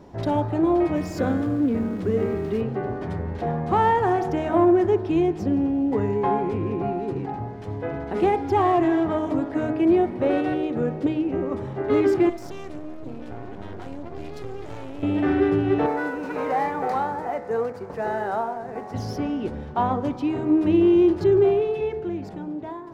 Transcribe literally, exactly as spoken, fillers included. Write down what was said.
Talking over some new big deal while I stay home with the kids and wait. I get tired of overcooking your favorite meal. Please consider me, or you'll be too late. And why don't you try hard to see all that you mean to me?